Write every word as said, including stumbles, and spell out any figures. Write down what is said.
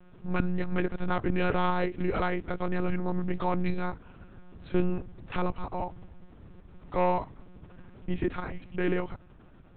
มันยังไม่ได้พัฒนาเป็นเนื้อร้ายหรืออะไรแต่ตอนนี้เราเห็นว่ามันเป็นก้อนเนื้อซึ่งถ้าเราผ่าออกก็มีสิทธิ์หายได้เร็วครับ